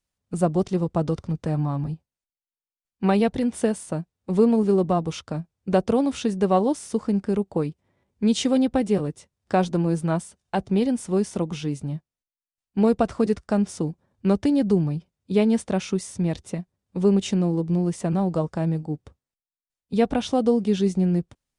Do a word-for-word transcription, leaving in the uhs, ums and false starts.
заботливо подоткнутая мамой. «Моя принцесса», — вымолвила бабушка, дотронувшись до волос сухонькой рукой, — «ничего не поделать, каждому из нас отмерен свой срок жизни. Мой подходит к концу, но ты не думай, я не страшусь смерти», — вымученно улыбнулась она уголками губ. «Я прошла долгий жизненный путь.